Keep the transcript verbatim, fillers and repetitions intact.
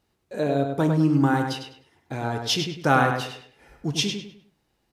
э, понимать, э, читать, учить